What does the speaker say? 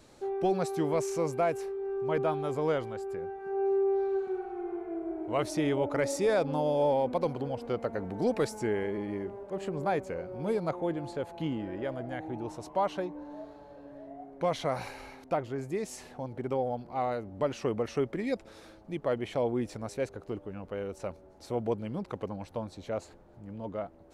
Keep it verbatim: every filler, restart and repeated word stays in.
полностью воссоздать Майдан Незалежности во всей его красе, но потом подумал, что это как бы глупости. И, в общем, знаете, мы находимся в Киеве. Я на днях виделся с Пашей. Паша также здесь, он передал вам большой-большой привет и пообещал выйти на связь, как только у него появится свободная минутка, потому что он сейчас немного